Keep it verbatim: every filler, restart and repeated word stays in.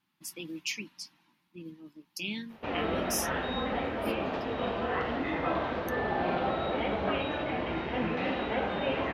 As they retreat, leaving only Dan, Alex, and Field.